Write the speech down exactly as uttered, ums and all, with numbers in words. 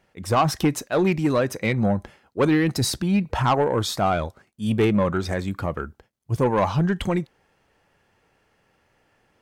exhaust kits, L E D lights, and more. Whether you're into speed, power, or style, eBay Motors has you covered. With over one hundred twenty